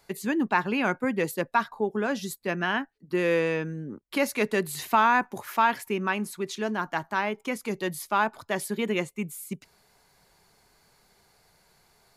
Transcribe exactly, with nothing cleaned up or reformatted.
Tu veux nous parler un peu de ce parcours-là, justement, de hum, qu'est-ce que tu as dû faire pour faire ces mind switch-là dans ta tête? Qu'est-ce que tu as dû faire pour t'assurer de rester discipliné?